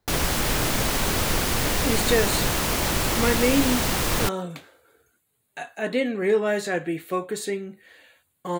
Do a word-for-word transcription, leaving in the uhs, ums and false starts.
It's just my main, uh, I, I didn't realize I'd be focusing on